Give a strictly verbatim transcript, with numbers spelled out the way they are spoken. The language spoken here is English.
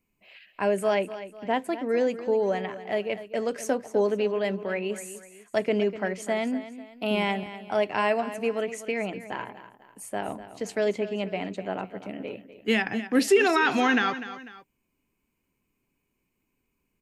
I was like, that's like really cool. And like, it, it looks so cool to be able to embrace like a new person. And like, I want to be able to experience that. So just really taking advantage of that opportunity. Yeah, we're seeing a lot more now.